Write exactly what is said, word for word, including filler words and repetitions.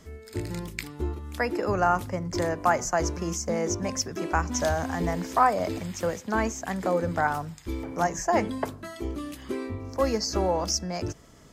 Break it all up into bite-sized pieces, mix it with your batter, and then fry it until it's nice and golden brown, like so. For your sauce, mix